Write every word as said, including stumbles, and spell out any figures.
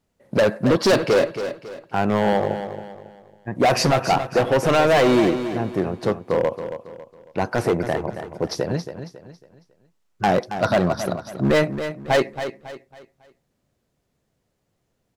だどっちだっけ、あのー、屋久島か。で、細長い、なんていうの、ちょっと、落花生みたいなの落ちたよね。はい、わかりました。で、はい。